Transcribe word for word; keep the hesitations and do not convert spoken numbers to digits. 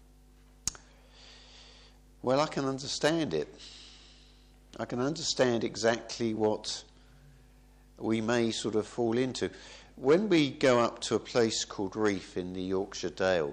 Well, I can understand it. I can understand exactly what we may sort of fall into. When we go up to a place called Reef in the Yorkshire Dales,